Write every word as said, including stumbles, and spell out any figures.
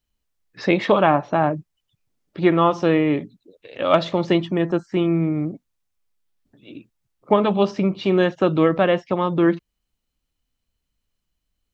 sem chorar, sabe? Porque, nossa, é- eu acho que é um sentimento assim. Quando eu vou sentindo essa dor, parece que é uma dor